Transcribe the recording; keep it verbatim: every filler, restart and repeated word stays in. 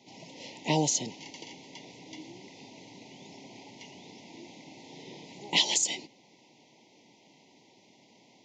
Allison. Allison.